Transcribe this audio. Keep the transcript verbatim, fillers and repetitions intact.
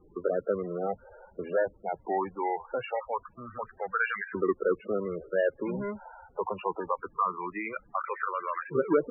vrátane mňa, že na pôjdu šachmatky s pobrežím, myslím, boli preučení Seatu. Mm-hmm. Dokončilo to iba pätnásť ľudí a to trvá dva mesiace.